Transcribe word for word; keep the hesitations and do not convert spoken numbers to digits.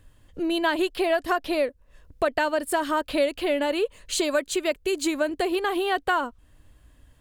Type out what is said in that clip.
मी नाही खेळत हा खेळ. पटावरचा हा खेळ खेळणारी शेवटची व्यक्ती जिवंतही नाही आता.